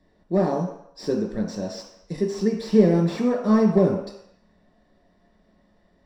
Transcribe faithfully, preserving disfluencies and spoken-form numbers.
"Well," said the princess, "if it sleeps here, I'm sure I won't."